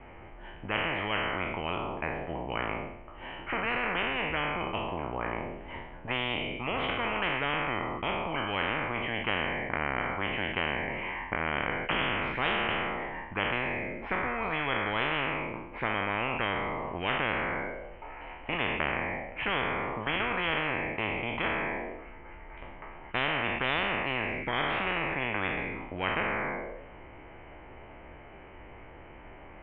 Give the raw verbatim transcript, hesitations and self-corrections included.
That's what we call as pool boiling. So there are many examples of pool boiling. The most common example of pool boiling which we can uh, which we can uh, cite, that is, suppose you were boiling some amount of water in a pan. So below there is a heater and the pan is partially filled with water.